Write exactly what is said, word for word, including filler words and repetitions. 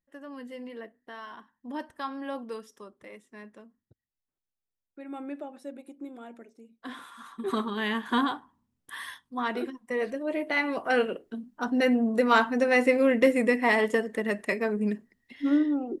तो, तो मुझे नहीं लगता। बहुत कम लोग दोस्त होते हैं इसमें तो। फिर मम्मी पापा से भी कितनी मार पड़ती। हाँ यहाँ मारी खाते रहते पूरे टाइम, और अपने दिमाग में तो वैसे भी उल्टे सीधे ख्याल चलते रहते हैं कभी ना। हम्म।